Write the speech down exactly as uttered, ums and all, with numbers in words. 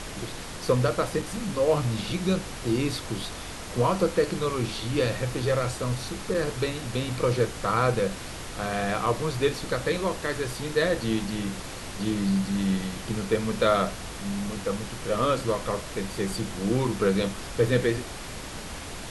São datacenters enormes, gigantescos, com alta tecnologia, refrigeração super bem, bem projetada. É, alguns deles ficam até em locais assim, né, de, de, de, de que não tem muita, muita, muito trânsito, local que tem que ser seguro, por exemplo. Por exemplo